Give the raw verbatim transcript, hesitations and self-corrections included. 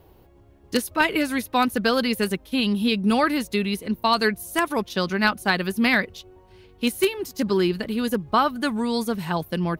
Despite his responsibilities as a king, he ignored his duties and fathered several children outside of his marriage. He seemed to believe that he was above the rules of health and mortality.